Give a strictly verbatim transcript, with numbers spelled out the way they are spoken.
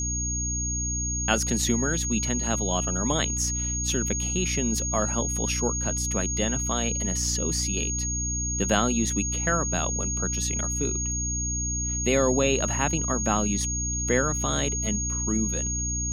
As consumers, we tend to have a lot on our minds. Certifications are helpful shortcuts to identify and associate the values we care about when purchasing our food. They are a way of having our values verified and proven.